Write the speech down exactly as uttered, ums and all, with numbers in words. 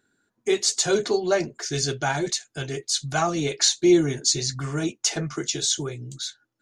Its total length is about and its valley experiences great temperature swings.